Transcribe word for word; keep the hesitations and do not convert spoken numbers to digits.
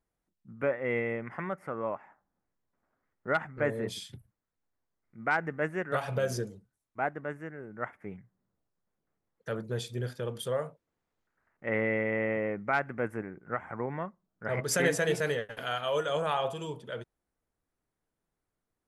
ب... آه، محمد صلاح راح بازل. ماشي. بعد بازل راح راح فين؟ بازل. بعد بازل راح فين؟ طب ماشي، اديني اختيارات بسرعة. آه بعد بازل راح روما، راح طب ثانية ثانية تشيلسي. ثانية، اقول اقولها على طول وبتبقى